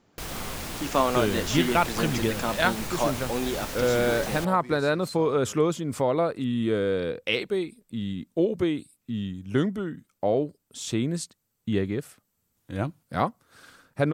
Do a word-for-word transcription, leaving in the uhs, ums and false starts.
He found out that she represented the company caught only after øh, han har blandt andet fået, øh, slået sine folder i øh, A B, i O B, i Lyngby og senest i A G F. Ja. Ja. Han